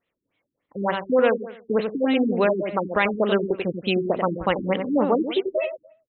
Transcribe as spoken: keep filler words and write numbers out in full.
And I sort of, there were so many words, my brain's a little bit confused at one point. I went, oh, what did you say?